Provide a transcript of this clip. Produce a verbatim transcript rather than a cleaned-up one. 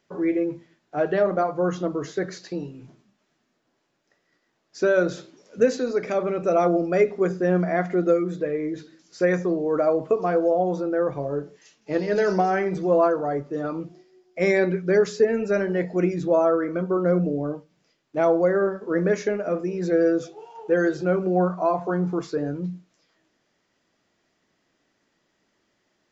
reading uh, down about verse number sixteen. It says, "This is the covenant that I will make with them after those days, saith the Lord. I will put my laws in their heart, and in their minds will I write them, and their sins and iniquities will I remember no more. Now where remission of these is, there is no more offering for sin.